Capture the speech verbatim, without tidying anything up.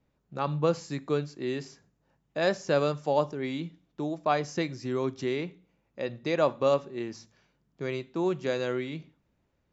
number sequence is S seven four three two five six zero J and date of birth is twenty two January